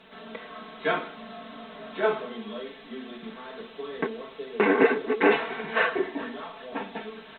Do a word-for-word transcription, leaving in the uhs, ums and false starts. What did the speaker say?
Jump. Jump. I mean, life usually behind the play, once they